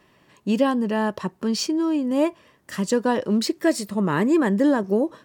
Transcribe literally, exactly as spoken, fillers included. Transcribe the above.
일하느라 바쁜 시누이네 가져갈 음식까지 더 많이 만들라고